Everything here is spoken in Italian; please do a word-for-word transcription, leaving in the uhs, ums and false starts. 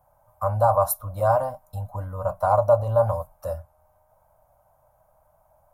Andava a studiare in quell'ora tarda della notte.